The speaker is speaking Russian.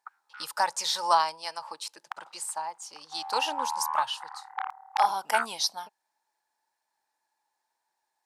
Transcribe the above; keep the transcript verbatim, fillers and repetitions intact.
И в карте желаний она хочет это прописать. Ей тоже нужно спрашивать? А, конечно.